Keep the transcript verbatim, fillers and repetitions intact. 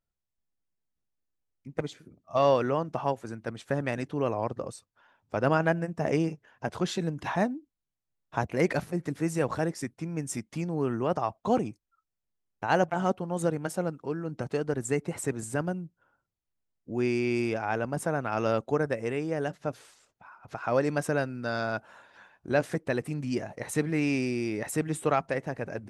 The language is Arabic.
انت مش اه اللي هو انت حافظ، انت مش فاهم يعني ايه طول ولا عرض اصلا. فده معناه ان انت ايه، هتخش الامتحان هتلاقيك قفلت الفيزياء وخارج ستين من ستين والواد عبقري. تعالى بقى هاته نظري مثلا، قول له انت هتقدر ازاي تحسب الزمن، وعلى مثلا على كرة دائرية لفة في في حوالي مثلا آه، لفة ثلاثين دقيقة، احسب لي احسب لي السرعة بتاعتها كانت قد